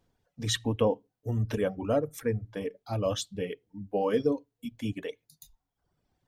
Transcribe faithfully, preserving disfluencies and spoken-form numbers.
Disputó un triangular frente a los de Boedo y Tigre.